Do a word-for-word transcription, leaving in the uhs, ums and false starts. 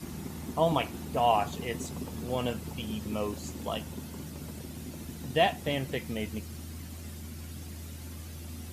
Oh my gosh, it's one of the most, like... That fanfic made me